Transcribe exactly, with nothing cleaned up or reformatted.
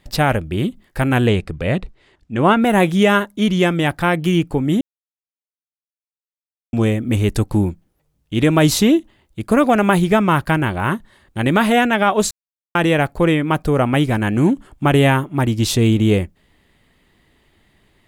Charby kana Lakebed niwameragia iria miaka ngiri ikumi mwe mihituku. Irima ici ikoragwo na mahiga makanaga na ni maheanaga ucariera kuri matura maigananu maria marigiceirie.